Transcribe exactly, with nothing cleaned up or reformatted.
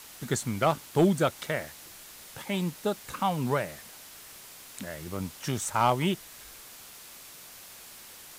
듣겠습니다. 도자 캣, Paint the Town Red. 네, 이번 주 사 위